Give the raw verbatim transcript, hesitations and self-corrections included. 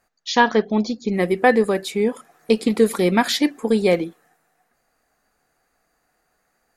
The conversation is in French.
Charles répondit qu'il n'avait pas de voiture et qu'il devrait marcher pour y aller.